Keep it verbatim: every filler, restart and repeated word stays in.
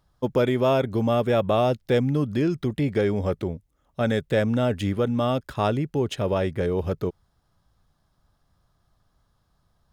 પરિવાર ગુમાવ્યા બાદ તેમનું દિલ તૂટી ગયું હતું અને તેમના જીવનમાં ખાલીપો છવાઈ ગયો હતો.